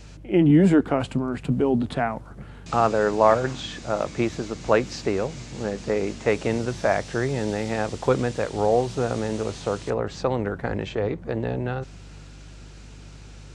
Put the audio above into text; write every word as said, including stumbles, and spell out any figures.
end user customers to build the tower? Uh, they're large uh, pieces of plate steel that they take into the factory, and they have equipment that rolls them into a circular cylinder kind of shape, and then uh,